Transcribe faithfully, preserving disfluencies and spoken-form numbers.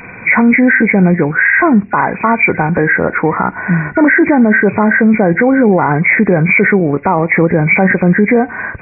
枪击事件呢有上百发子弹被射出哈。嗯、那么事件呢是发生在周日晚七点四十五到九点三十分之间。